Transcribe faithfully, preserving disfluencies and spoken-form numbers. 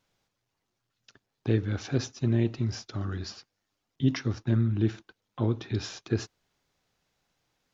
They were fascinating stories. Each of them lived out his destiny.